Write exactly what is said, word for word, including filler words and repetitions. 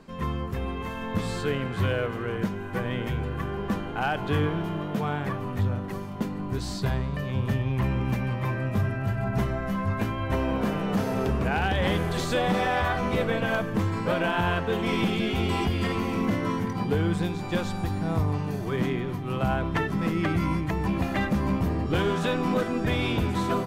Seems everything I do winds up the same. I hate to say I'm giving up, but I believe losing's just become a way of life with me. Losing wouldn't be so